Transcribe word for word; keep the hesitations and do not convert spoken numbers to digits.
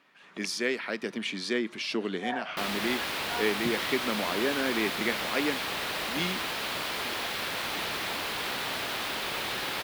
ازاي حياتي هتمشي ازاي في الشغل هنا، هعمل ايه، آه ليا خدمه معينه، ليا اتجاه معين. دي